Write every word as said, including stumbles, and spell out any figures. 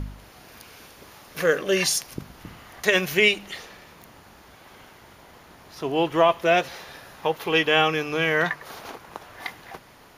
for at least ten feet. So we'll drop that hopefully down in there.